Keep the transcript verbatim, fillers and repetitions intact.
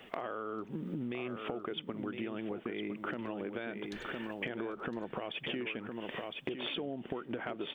our main our focus when we're dealing with a criminal event and or a criminal prosecution. Criminal prosecution. It's so important to have the